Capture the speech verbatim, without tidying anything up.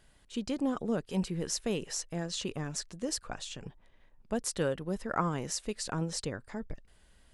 She did not look into his face as she asked this question, but stood with her eyes fixed on the stair carpet.